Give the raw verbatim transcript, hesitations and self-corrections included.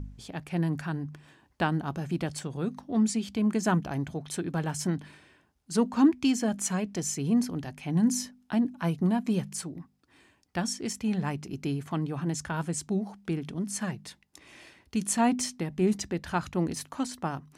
ich erkennen kann, dann aber wieder zurück, um sich dem Gesamteindruck zu überlassen. So kommt dieser Zeit des Sehens und Erkennens ein eigener Wert zu. Das ist die Leitidee von Johannes Graves Buch Bild und Zeit. Die Zeit der Bildbetrachtung ist kostbar,